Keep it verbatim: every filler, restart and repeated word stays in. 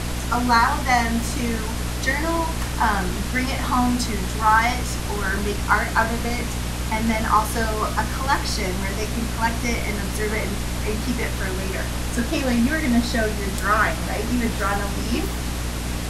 allow them to journal, um, bring it home to draw it or make art out of it, and then also a collection where they can collect it and observe it and, and keep it for later. So Kayla, you were going to show your drawing, right? You had drawn a leaf.